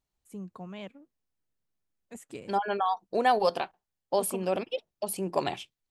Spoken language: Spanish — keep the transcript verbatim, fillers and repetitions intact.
sin comer. Es que, No, no, no, una u otra. O sin dormir o sin comer.